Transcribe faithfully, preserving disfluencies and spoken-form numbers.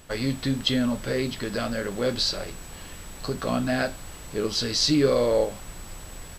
our YouTube channel page, go down there to website, click on that. It'll say C O